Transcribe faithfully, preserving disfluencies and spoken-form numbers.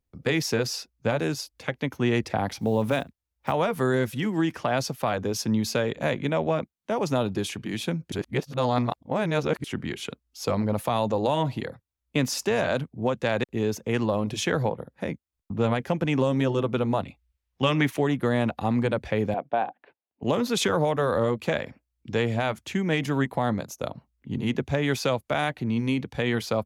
basis, that is technically a taxable event. However, if you reclassify this and you say, hey, you know what? That was not a distribution. It's a distribution. So I'm going to follow the law here. Instead, what that is, a loan to shareholder. Hey, my company loaned me a little bit of money. Loan me forty grand. I'm going to pay that back. Loans to shareholder are okay. They have two major requirements, though. You need to pay yourself back and you need to pay yourself